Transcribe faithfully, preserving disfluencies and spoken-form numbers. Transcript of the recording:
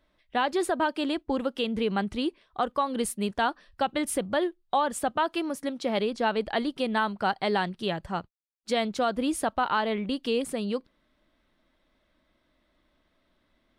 राज्यसभा के लिए पूर्व केंद्रीय मंत्री और कांग्रेस नेता कपिल सिब्बल और सपा के मुस्लिम चेहरे जावेद अली के नाम का ऐलान किया था। जयंत चौधरी सपा आरएलडी के संयुक्त